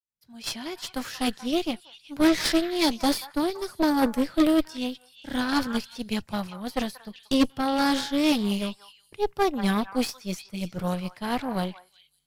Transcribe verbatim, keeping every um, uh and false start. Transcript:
Смущает, что в Шагере больше нет достойных молодых людей, равных тебе по возрасту и положению, приподнял кустистые брови король.